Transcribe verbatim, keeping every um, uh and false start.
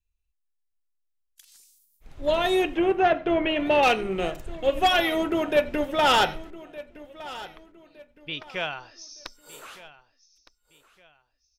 Why you do that to me, man? Why you do that to Vlad? Because. Because. Because.